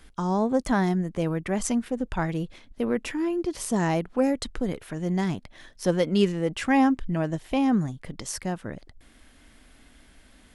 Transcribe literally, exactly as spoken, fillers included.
All the time that they were dressing for the party, they were trying to decide where to put it for the night, so that neither the tramp nor the family could discover it.